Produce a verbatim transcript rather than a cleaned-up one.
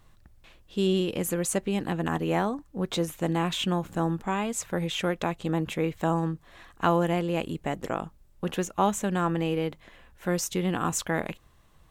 He is the recipient of an Ariel, which is the National Film Prize for his short documentary film Aurelia y Pedro, which was also nominated for a student Oscar.